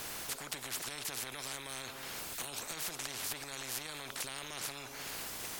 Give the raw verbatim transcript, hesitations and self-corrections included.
Das gute Gespräch, dass wir noch einmal auch öffentlich signalisieren und klar machen,